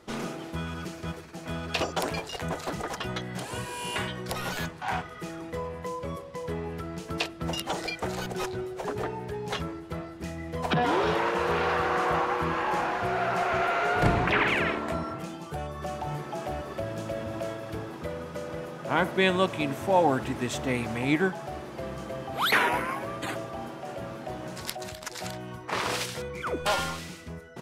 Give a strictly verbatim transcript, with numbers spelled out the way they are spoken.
I've been looking forward to this day, Mater.